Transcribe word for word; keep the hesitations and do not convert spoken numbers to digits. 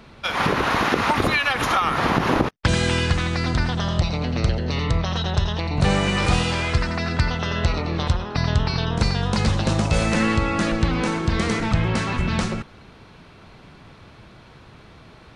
We'll see you next time.